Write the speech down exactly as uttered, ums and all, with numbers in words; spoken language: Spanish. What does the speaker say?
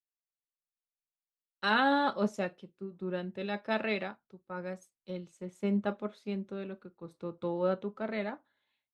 Ah, o sea que tú durante la carrera, tú pagas el sesenta por ciento de lo que costó toda tu carrera